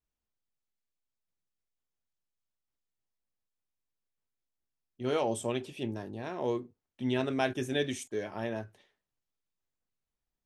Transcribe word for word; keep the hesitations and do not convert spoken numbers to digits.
Yo yo, o sonraki filmden ya. O dünyanın merkezine düştü. Aynen.